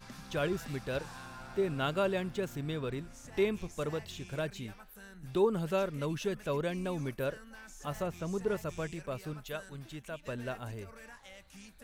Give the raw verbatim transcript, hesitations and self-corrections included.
चाळीस मीटर ते नागालँडच्या सीमेवरील टेम्प पर्वतशिखराची दोन हजार नऊशे चौऱ्याण्णव मीटर असा समुद्रसपाटीपासूनच्या उंचीचा पल्ला आहे.